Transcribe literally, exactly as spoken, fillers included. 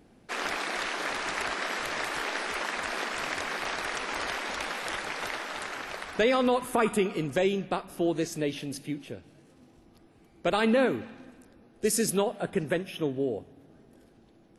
They are not fighting in vain but for this nation's future. But I know this is not a conventional war.